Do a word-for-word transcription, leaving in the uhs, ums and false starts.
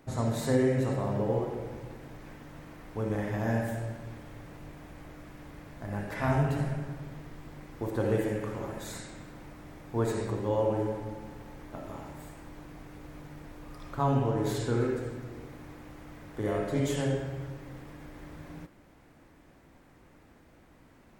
some sayings of our Lord, we may have an encounter with the living Christ, who is in glory above. Come, Holy Spirit, be our teacher,